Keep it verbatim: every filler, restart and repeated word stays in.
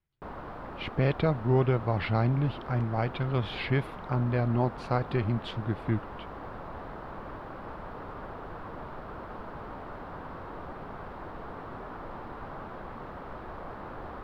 Später wurde wahrscheinlich ein weiteres Schiff an der Nordseite hinzugefügt.